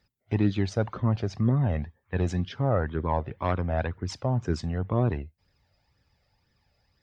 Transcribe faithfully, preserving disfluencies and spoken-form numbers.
It is your subconscious mind that is in charge of all the automatic responses in your body.